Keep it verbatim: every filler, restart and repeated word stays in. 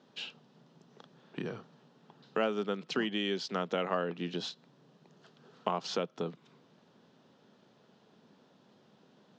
Yeah. Rather than three D is not that hard. You just offset the